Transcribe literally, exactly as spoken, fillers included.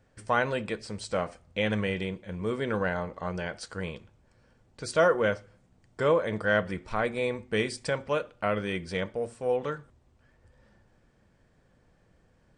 We finally get some stuff animating and moving around on that screen. To start with, go and grab the Pygame base template out of the example folder.